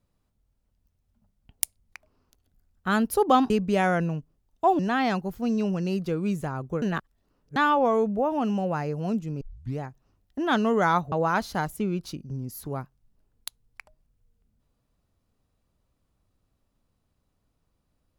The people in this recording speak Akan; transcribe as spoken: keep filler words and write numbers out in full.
Anto ba mpa biara no, ɔhu na yankofo nyi hɔn agya Riza agor na na wɔreboa hɔn ma wɔayɛ hɔn dwumadua na no raho a wɔahyɛ ase rekyi nyinsoa.